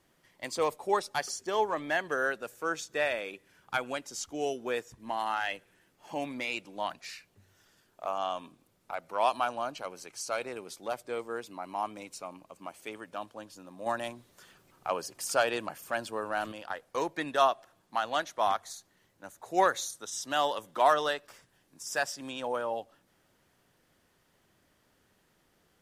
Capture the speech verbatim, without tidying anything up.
And so, of course, I still remember the first day I went to school with my homemade lunch. Um, I brought my lunch. I was excited. It was leftovers, and my mom made some of my favorite dumplings in the morning. I was excited. My friends were around me. I opened up my lunchbox, and of course, the smell of garlic and sesame oil